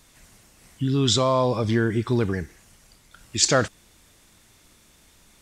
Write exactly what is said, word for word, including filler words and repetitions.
you lose all of your equilibrium. You start